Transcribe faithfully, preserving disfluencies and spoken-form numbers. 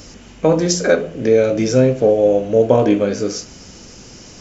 all these app they are designed for mobile devices